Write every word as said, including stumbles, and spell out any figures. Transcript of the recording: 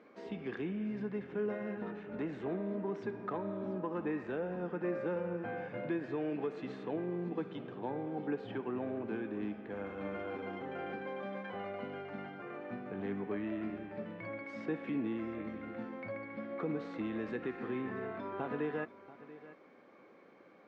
Si grise des fleurs, des ombres se cambrent, des heures, des heures, des ombres si sombres qui tremblent sur l'onde des cœurs. Les bruits, c'est fini, comme s'ils étaient pris par les rêves.